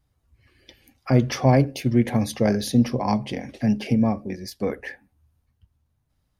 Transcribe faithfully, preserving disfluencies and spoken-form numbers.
I tried to reconstruct the central object and came up with this book.